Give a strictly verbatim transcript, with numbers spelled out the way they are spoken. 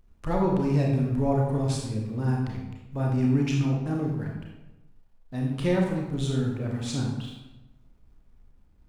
probably had been brought across the Atlantic by the original emigrant and carefully preserved ever since.